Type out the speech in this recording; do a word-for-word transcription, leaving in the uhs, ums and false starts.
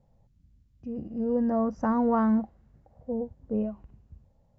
Do you know someone who will?